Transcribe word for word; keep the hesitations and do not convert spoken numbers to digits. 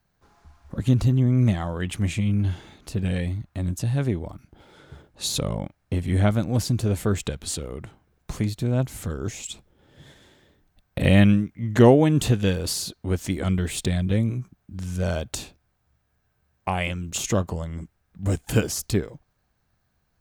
We're continuing the Outreach Machine today, and it's a heavy one. So if you haven't listened to the first episode, please do that first. And go into this with the understanding that I am struggling with this too.